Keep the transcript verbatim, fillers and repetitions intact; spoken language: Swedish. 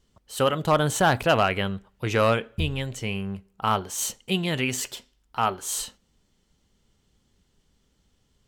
Så de tar den säkra vägen och gör ingenting alls. Ingen risk alls.